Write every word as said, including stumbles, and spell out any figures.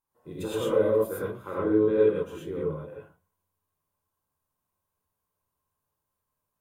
itsasoa erortzen jarri dute depositio batean.